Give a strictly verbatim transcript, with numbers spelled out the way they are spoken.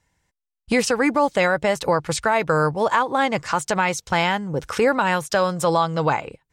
Your Cerebral therapist or prescriber will outline a customized plan with clear milestones along the way.